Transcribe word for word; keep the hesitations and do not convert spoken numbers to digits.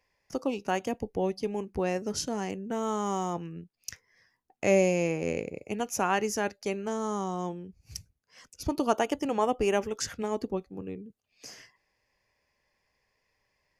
Το κολλητάκι από Pokemon που έδωσα ένα, ε, ένα Charizard και ένα... Το γατάκι από την ομάδα Πύραυλο, ξεχνάω τι Pokemon είναι.